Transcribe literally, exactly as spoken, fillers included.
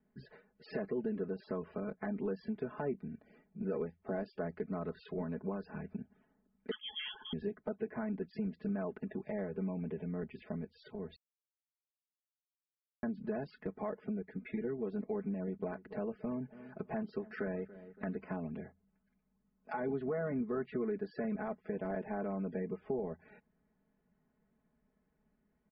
settled into the sofa, and listened to Haydn, though if pressed I could not have sworn it was Haydn. It's music, but the kind that seems to melt into air the moment it emerges from its source. Anne's desk, apart from the computer, was an ordinary black telephone, a pencil tray, and a calendar. I was wearing virtually the same outfit I had had on the day before,